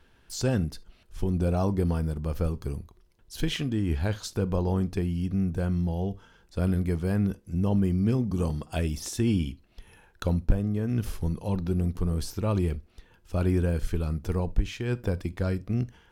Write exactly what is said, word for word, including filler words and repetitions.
Prozent von der allgemeinen Bevölkerung. Zwischen die höchste belohnte jeden dem Mal seinen Gewinn Nomi Milgram A C, Companion von Ordnung von Australien, für ihre philanthropische Tätigkeiten